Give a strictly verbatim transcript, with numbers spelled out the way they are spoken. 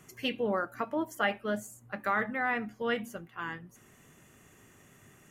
people were a couple of cyclists, a gardener I employed sometimes.